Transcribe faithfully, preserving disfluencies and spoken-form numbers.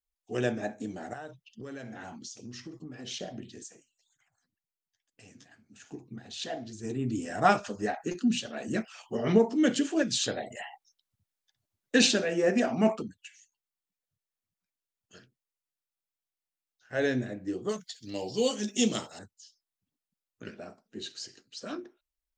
ولا مع الامارات ولا مع مصر، مشكلكم مع الشعب الجزائري. اي نعم، مشكلكم مع الشعب الجزائري اللي رافض يعطيكم شرعيه، وعمركم ما تشوفوا هذه الشرعيه. الشرعيه هذه عمركم ما تشوفوا. خلينا نعديو درك موضوع الامارات. فوالا بيسكو سي كوم سا.